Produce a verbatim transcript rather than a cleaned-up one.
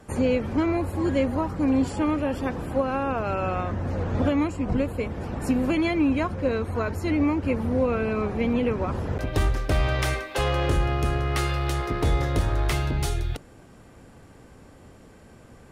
C'est vraiment fou de voir comme ils changent à chaque fois. Euh, vraiment, je suis bluffée. Si vous venez à New York, il euh, faut absolument que vous euh, veniez le voir.